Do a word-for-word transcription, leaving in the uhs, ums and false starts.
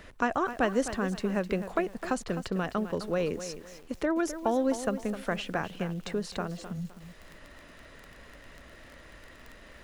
I ought by this time to have been quite accustomed to my uncle's ways, yet there was always something fresh about him to astonish me.